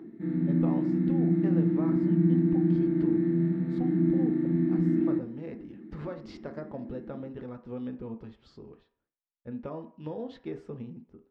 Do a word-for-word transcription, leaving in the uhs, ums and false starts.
Então, se tu elevares um, um pouquinho, só um pouco acima da média, tu vais destacar completamente relativamente a outras pessoas. Então, não esqueçam isso.